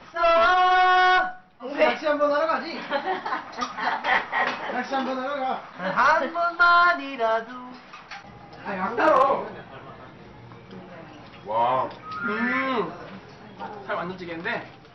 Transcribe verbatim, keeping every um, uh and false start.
같이 한번 하러 가지. 같이 한번 하러 가. 한 번만이라도. 아, 양따로. 와. 음. 살 완전 찌개인데